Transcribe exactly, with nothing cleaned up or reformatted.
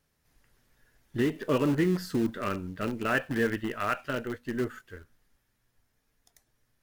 Legt euren Wingsuit an, dann gleiten wir wie die Adler durch die Lüfte.